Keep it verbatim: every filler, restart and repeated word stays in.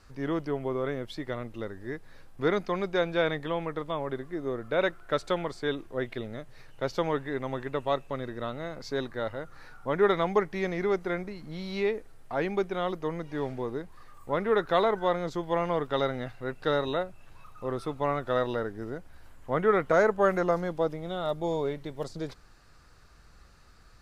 இருபத்தி ஒம்பது வரையும் எஃப்சி கரண்ட்டில் இருக்குது. வெறும் தொண்ணூற்றி அஞ்சாயிரம் கிலோமீட்டர் தான் ஓடி இருக்குது. இது ஒரு டைரக்ட் கஸ்டமர் சேல் வெஹிக்கிளுங்க. கஸ்டமருக்கு நம்மக்கிட்ட பார்க் பண்ணியிருக்கிறாங்க சேலுக்காக. வண்டியோட நம்பர் டிஎன் இருபத்தி ரெண்டு இஏ ஐம்பத்தி நாலு தொண்ணூற்றி ஒம்பது. வண்டியோட கலர் பாருங்கள், சூப்பரான ஒரு கலருங்க. ரெட் கலரில் ஒரு சூப்பரான கலரில் இருக்குது. வண்டியோட டயர் பாயிண்ட் எல்லாமே பார்த்தீங்கன்னா அபோவ் எயிட்டி பர்சன்டேஜ்